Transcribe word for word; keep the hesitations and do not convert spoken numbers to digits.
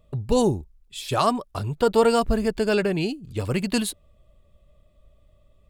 అబ్బో! శ్యామ్ అంత త్వరగా పరిగెత్తగలడని ఎవరికి తెలుసు?